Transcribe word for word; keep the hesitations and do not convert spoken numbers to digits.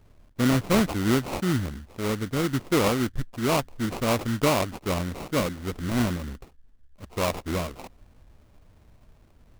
When I thought you had seen him, for the day before we picked you up you saw some dogs drawing a slug with a man in it, across the ice.